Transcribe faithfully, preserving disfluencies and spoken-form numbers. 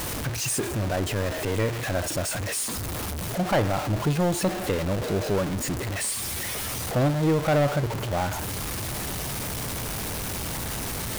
アクシスの代表をやっている多田翼です。今回は目標設定の方法についてです。この内容からわかることは、